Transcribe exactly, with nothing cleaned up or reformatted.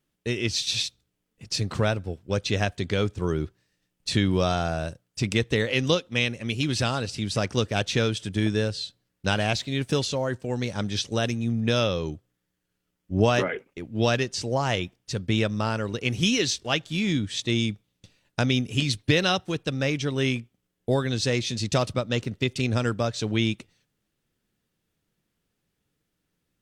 it's just it's incredible what you have to go through to uh, to get there. And look, man, I mean, he was honest. He was like, look, I chose to do this. Not asking you to feel sorry for me. I'm just letting you know what right. what it's like to be a minor league. And he is like you, Steve. I mean, he's been up with the major league organizations. He talked about making fifteen hundred bucks a week.